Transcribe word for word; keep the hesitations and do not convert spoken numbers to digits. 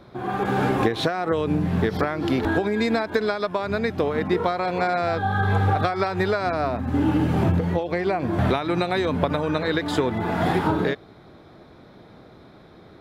kay Sharon, kay Frankie. Kung hindi natin lalabanan ito, edi parang uh, akala nila okay lang. Lalo na ngayon, panahon ng eleksyon. Eh,